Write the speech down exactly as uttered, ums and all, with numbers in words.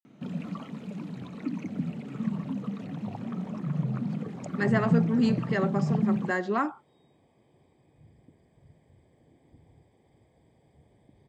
Mas ela foi pro Rio porque ela passou na faculdade lá?